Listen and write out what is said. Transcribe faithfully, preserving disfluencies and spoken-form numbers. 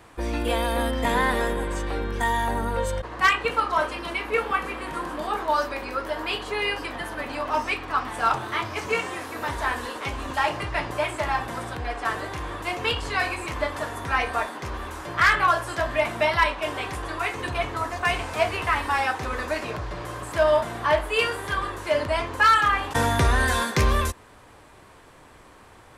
Thank you for watching, and if you want me to do more haul videos, then make sure you give this video a big thumbs up. And if you're new to my channel and you like the content that I post on my channel, then make sure you hit that subscribe button and also the bell icon next to it to get notified every time I upload a video. So I'll see you soon. Till then, bye.